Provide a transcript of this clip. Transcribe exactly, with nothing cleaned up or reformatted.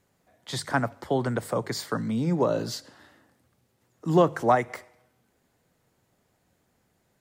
just kind of pulled into focus for me was, look, like,